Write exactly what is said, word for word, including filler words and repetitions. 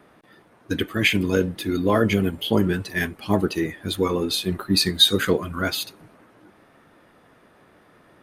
The Depression led to large unemployment and poverty, as well as increasing social unrest.